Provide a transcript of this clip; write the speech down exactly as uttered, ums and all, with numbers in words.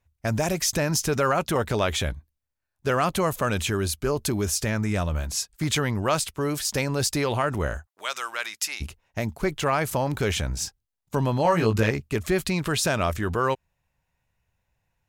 And that extends to their outdoor collection. Their outdoor furniture is built to withstand the elements, featuring rust-proof stainless steel hardware, weather-ready teak, and quick-dry foam cushions. For Memorial Day, get fifteen percent off your Burrow.